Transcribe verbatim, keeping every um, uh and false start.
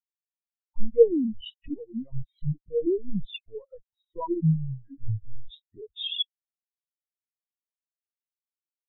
Kudos to our young seafarers for excelling in this dish.